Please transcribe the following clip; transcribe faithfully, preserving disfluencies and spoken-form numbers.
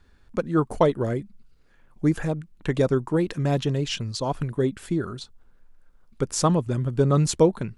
But you're quite right. We've had together great imaginations, often great fears, but some of them have been unspoken.